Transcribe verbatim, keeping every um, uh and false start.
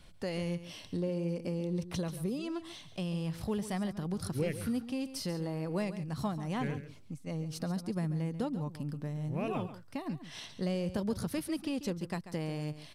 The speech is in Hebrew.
לכלבים, הפכו לסמל לתרבות חפיפניקית של וואג, נכון, היה לי, השתמשתי בהם לדוג ווקינג בניו יורק, כן, לתרבות חפיפניקית של בדיקת